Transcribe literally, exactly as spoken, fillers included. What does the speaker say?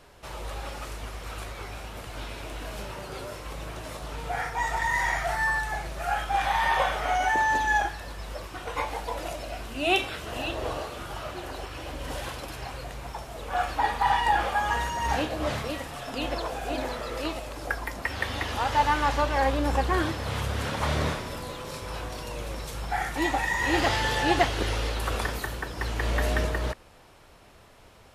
Nosotros allí nos sacan. Ida, ida, ida.